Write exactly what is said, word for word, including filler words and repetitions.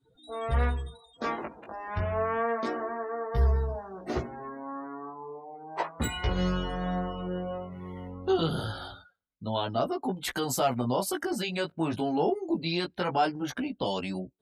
Não há nada como descansar na nossa casinha depois de um longo dia de trabalho no escritório.